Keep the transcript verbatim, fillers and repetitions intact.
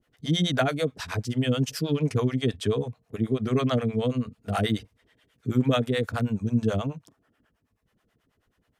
이 낙엽 다지면 추운 겨울이겠죠. 그리고 늘어나는 건 나이, 음악에 간 문장,